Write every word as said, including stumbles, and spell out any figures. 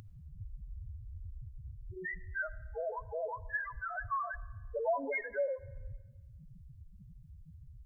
Four, four. It's a long way to go.